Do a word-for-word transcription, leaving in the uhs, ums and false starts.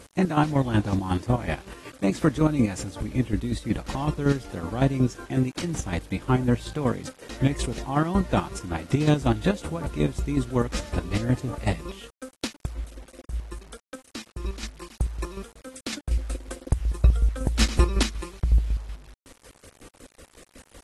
And I'm Orlando Montoya. Thanks for joining us as we introduce you to authors, their writings, and the insights behind their stories, mixed with our own thoughts and ideas on just what gives these works the narrative edge.